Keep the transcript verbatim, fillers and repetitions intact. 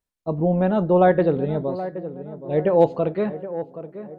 अब रूम में ना दो लाइटें चल रही हैं, बस लाइटें ऑफ करके ऑफ करके